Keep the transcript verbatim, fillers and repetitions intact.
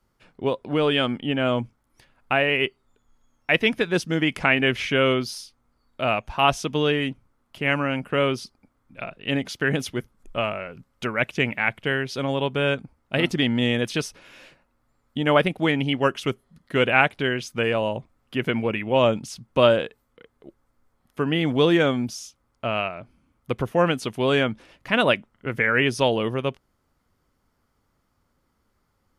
Well, William, you know, I I think that this movie kind of shows uh, possibly Cameron Crowe's uh, inexperience with uh, directing actors in a little bit. I hate to be mean. It's just, you know, I think when he works with good actors, they all give him what he wants. But for me, Williams, uh, the performance of William kind of like varies all over the